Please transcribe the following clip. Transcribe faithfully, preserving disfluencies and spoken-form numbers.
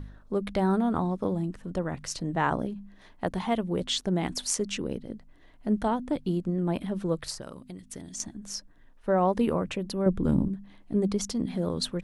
looked down on all the length of the Rexton Valley, at the head of which the manse was situated, and thought that Eden might have looked so in its innocence, for all the orchards were abloom, and the distant hills were